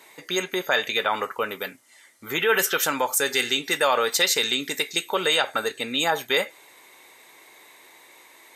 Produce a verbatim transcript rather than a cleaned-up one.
PLP ফাইলটিকে download করে নেবেন। ভিডিও ডেসক্রিপশন বক্সে যে লিঙ্কটি দেওয়া রয়েছে সেই লিঙ্কটিতে ক্লিক করলেই আপনাদেরকে নিয়ে আসবে